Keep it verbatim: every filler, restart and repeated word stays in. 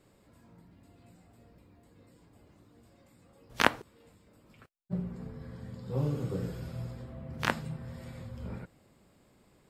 बरोबर